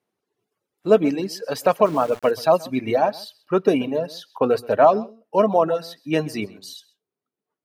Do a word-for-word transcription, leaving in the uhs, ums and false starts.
La bilis està formada per sals biliars, proteïnes, colesterol, hormones i enzims.